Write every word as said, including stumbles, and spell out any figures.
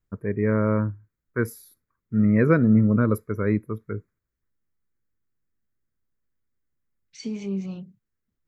Materia, pues, ni esa ni ninguna de las pesaditas, pues. Sí, sí, sí.